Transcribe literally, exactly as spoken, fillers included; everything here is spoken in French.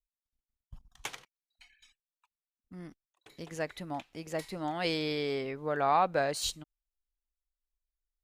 Mm. Exactement, exactement. Et voilà, bah sinon.